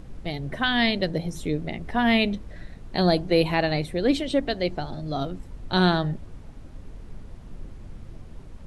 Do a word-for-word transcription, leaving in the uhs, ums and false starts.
mankind and the history of mankind, and like they had a nice relationship and they fell in love. Um